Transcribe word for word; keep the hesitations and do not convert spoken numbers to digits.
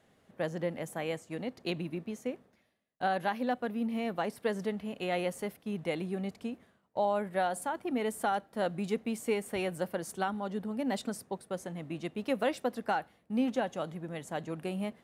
President S I S unit A B V P से, राहिला परवीन है, वाइस प्रेसिडेंट हैं ए आई एस एफ की दिल्ली यूनिट की, और साथ ही मेरे साथ बीजेपी से सैयद जफर इस्लाम मौजूद होंगे, नेशनल स्पोक्स पर्सन हैं बीजेपी के। वरिष्ठ पत्रकार नीरजा चौधरी भी मेरे साथ जुड़ गई हैं।